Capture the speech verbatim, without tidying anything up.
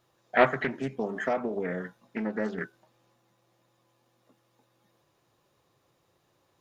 African people in tribal wear in a desert.